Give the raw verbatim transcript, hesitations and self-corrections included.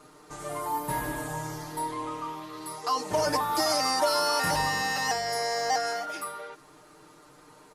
I'm born again.